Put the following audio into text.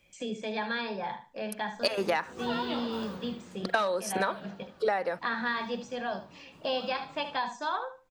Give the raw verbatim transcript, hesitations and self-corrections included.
Sí, se llama ella. El caso de ella. Gypsy, Gypsy Rose, ¿no? Claro. Ajá, Gypsy Rose. Ella se casó